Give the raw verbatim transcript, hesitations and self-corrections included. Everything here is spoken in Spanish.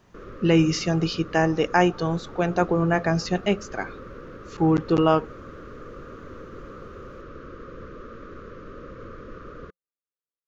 La edición digital de iTunes cuenta con una canción extra, "Fool to Love".